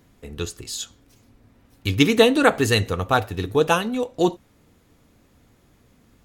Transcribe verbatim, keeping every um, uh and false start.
dividendo stesso. Il dividendo rappresenta una parte del guadagno o